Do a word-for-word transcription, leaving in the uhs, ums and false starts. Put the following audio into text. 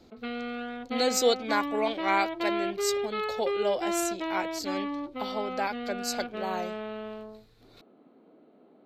Na zawtnak ruangah kan in chawn khawh lo a si ahcun aho dah kan chat lai?